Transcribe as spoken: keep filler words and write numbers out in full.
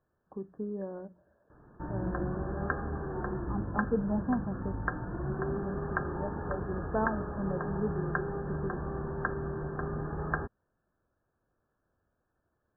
côté euh, euh, un, un peu de bon sens en fait. Donc de ne pas on a obligé de, de